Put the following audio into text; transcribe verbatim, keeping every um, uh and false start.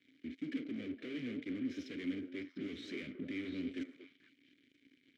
Disfruta como alcalde aunque no necesariamente lo sean. Dios ante